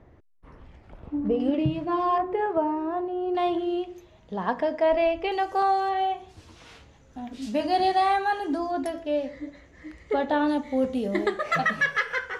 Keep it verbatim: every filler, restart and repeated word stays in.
बीड़ी बात वानी नहीं, लाख करे किन कोय। बिगड़ रहे मन दूध के, पटाने पोटी हो।